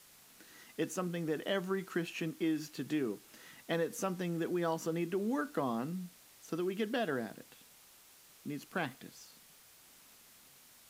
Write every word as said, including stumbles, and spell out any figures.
It's something that every Christian is to do. And it's something that we also need to work on so that we get better at it. It needs practice.